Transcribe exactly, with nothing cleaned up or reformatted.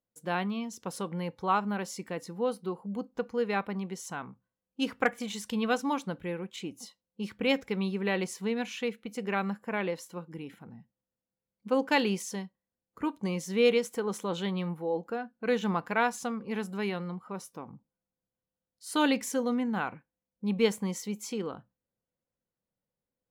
здания, способные плавно рассекать воздух, будто плывя по небесам. Их практически невозможно приручить. Их предками являлись вымершие в пятигранных королевствах грифоны. Волколисы – крупные звери с телосложением волка, рыжим окрасом и раздвоенным хвостом. Соликс и луминар – небесные светила.